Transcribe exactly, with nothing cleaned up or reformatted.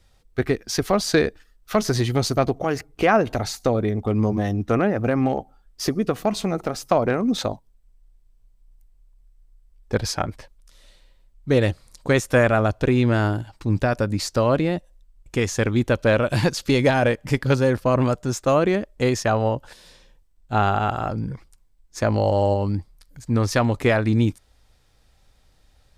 Perché se forse, forse se ci fosse stato qualche altra storia in quel momento, noi avremmo seguito forse un'altra storia, non lo so. Interessante. Bene, questa era la prima puntata di Storie, che è servita per spiegare che cos'è il format Storie, e siamo, uh, siamo non siamo che all'inizio.